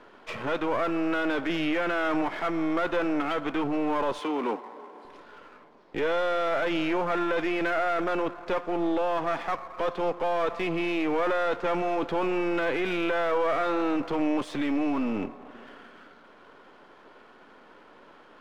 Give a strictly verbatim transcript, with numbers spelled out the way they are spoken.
أشهد أن نبينا محمدًا عبده ورسوله. يا أيها الذين آمنوا اتقوا الله حق تقاته ولا تموتن إلا وأنتم مسلمون.